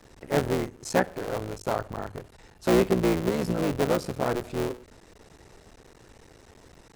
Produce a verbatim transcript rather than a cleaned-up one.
every sector of the stock market. So you can be reasonably diversified if you